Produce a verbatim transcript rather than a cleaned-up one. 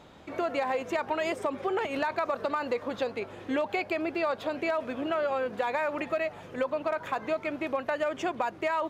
दिखाई आपण ये संपूर्ण इलाका वर्तमान देखुंट लोके केमिति अच्छा विभिन्न जगह गुड़िक लोकंर खाद्य केमिति बंटा जाउछ बात्या